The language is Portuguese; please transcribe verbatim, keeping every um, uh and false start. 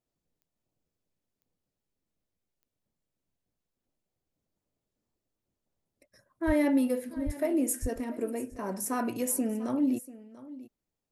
Ai, amiga, eu fico muito feliz que você tenha aproveitado, sabe? E assim, não liga.